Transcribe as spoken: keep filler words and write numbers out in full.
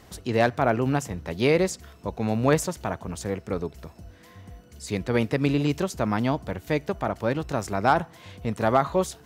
ideal para alumnas en talleres o como muestras para conocer el producto. ciento veinte mililitros, tamaño perfecto para poderlo trasladar en trabajos